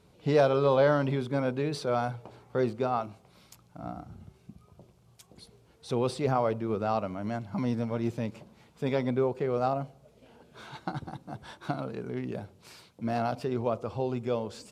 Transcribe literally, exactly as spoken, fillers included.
he had a little errand he was going to do, so I, praise God. Uh, so we'll see how I do without him. Amen. How many? What do you think? Think I can do okay without him? Hallelujah. Man, I tell you what, the Holy Ghost,